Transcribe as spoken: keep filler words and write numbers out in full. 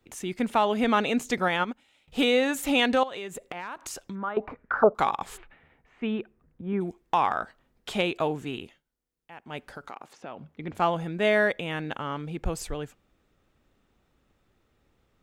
So you can follow him on Instagram. His handle is at Mike Kurkov, C U R K O V, at Mike Kurkov. So you can follow him there, and um, he posts really